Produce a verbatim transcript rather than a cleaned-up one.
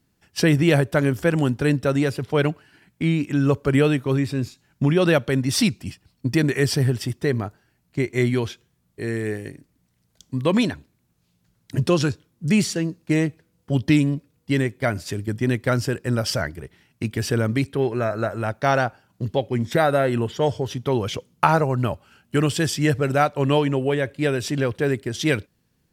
Seis días están enfermos, en treinta días se fueron y los periódicos dicen, murió de apendicitis. ¿Entiendes? Ese es el sistema que ellos eh, dominan. Entonces, dicen que Putin tiene cáncer, que tiene cáncer en la sangre y que se le han visto la, la, la cara un poco hinchada y los ojos y todo eso. I don't know. Yo no sé si es verdad o no y no voy aquí a decirle a ustedes que es cierto.